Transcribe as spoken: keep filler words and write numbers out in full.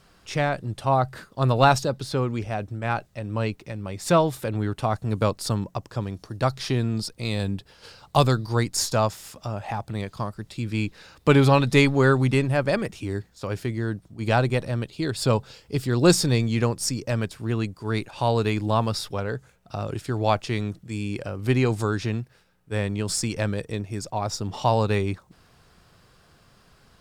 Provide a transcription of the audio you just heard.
chat and talk. On the last episode, we had Matt and Mike and myself, and we were talking about some upcoming productions and other great stuff uh, happening at Concord T V. But it was on a day where we didn't have Emmett here, so I figured we got to get Emmett here. So if you're listening, you don't see Emmett's really great holiday llama sweater. Uh, if you're watching the uh, video version, then you'll see Emmett in his awesome holiday